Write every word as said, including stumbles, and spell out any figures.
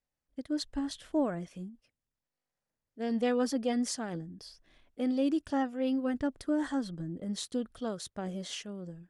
It was past four, I think. Then there was again silence, and Lady Clavering went up to her husband and stood close by his shoulder.